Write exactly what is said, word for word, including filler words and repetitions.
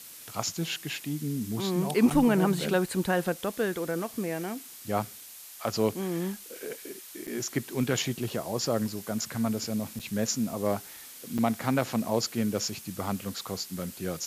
drastisch gestiegen, mussten mhm. auch Impfungen haben sich, glaube ich, zum Teil verdoppelt oder noch mehr, ne? Ja, also mhm. äh, es gibt unterschiedliche Aussagen, so ganz kann man das ja noch nicht messen, aber man kann davon ausgehen, dass sich die Behandlungskosten beim Tierarzt